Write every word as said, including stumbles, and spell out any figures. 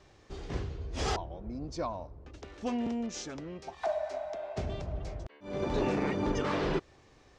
宝名叫封神榜。